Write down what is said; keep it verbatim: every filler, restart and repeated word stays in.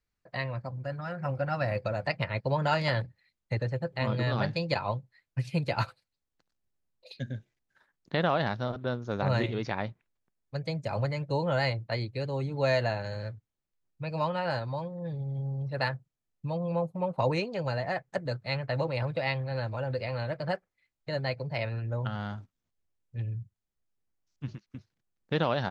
Ăn mà không tới nói không có nói về gọi là tác hại của món đó nha, thì tôi sẽ thích Ờ ăn đúng à, rồi. bánh tráng trộn. Bánh tráng trộn. Thế thôi hả? Sao đơn giản Đúng giản dị rồi, vậy trái? bánh tráng trộn bánh tráng cuốn rồi đây, tại vì kiểu tôi dưới quê là mấy cái món đó là món ừm, sao ta, món món món phổ biến nhưng mà lại ít, ít được ăn tại bố mẹ không cho ăn, nên là mỗi lần được ăn là rất là thích, cho nên đây cũng thèm luôn. À, Ừ. thế thôi hả?